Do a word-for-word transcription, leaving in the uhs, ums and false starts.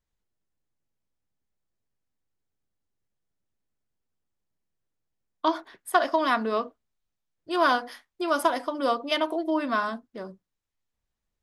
Ơ, sao lại không làm được? Nhưng mà nhưng mà sao lại không được? Nghe nó cũng vui mà. Kiểu